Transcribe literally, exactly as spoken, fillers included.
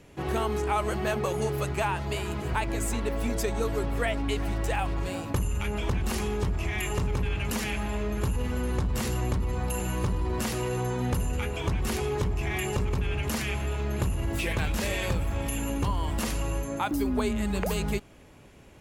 Comes, I'll remember who forgot me. I can see the future, you'll regret if you doubt me. I know the cool cats, I'm not a rapper. I know the cool cats, I'm not a rapper. Can I live? Uh, I've been waiting to make it.